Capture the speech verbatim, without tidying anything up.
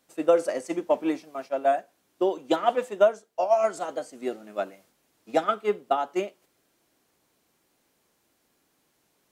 Figures ऐसे भी population माशाल्लाह है, तो यहाँ पे फिगर्स और ज्यादा सीवियर होने वाले हैं। यहाँ के बातें